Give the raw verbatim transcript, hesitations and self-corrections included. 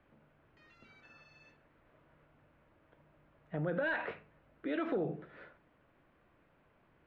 And we're back. Beautiful.